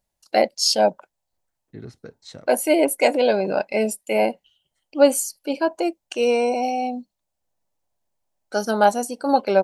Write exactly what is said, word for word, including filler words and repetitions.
Pet Shop. Libros Pet Shop. Pues sí, es casi lo mismo. Este, pues fíjate que, pues nomás así como que lo